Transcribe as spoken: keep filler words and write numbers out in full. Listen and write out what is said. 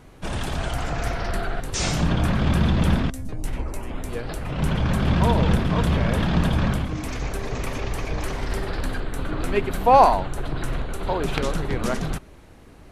Yes. Oh, okay. Make it fall. Holy shit, I'm gonna get wrecked.